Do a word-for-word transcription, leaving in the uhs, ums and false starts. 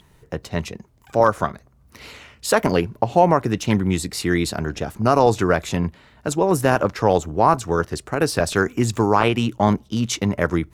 attention. Far from it. Secondly, a hallmark of the chamber music series under Jeff Nuttall's direction, as well as that of Charles Wadsworth, his predecessor, is variety on each and every